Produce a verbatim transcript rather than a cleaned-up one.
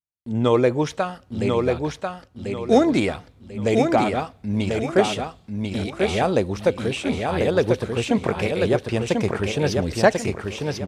No le gusta, Lady no Gaga. le gusta, Lady un día, Lady Gaga, mira Christian, y ella le gusta Christian, a ella le gusta Christian porque ella piensa que Christian es muy sexy.